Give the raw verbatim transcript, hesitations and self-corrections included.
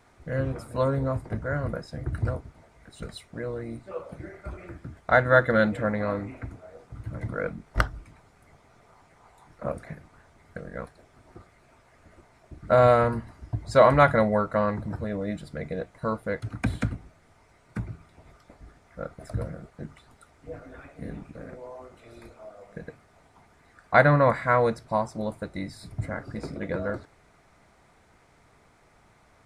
And it's floating off the ground, I think. Nope. It's just really... I'd recommend turning on my grid. Okay. There we go. Um, so I'm not going to work on completely just making it perfect. But let's go ahead. Oops. In there. Did it. I don't know how it's possible to fit these track pieces together.